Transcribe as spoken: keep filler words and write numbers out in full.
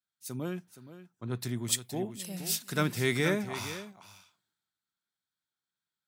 먼저 드리고 싶고 네. 그 다음에 되게 아,